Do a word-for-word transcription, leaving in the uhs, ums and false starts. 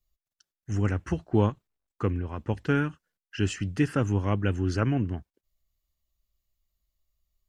Voilà pourquoi, comme le rapporteur, je suis défavorable à vos amendements.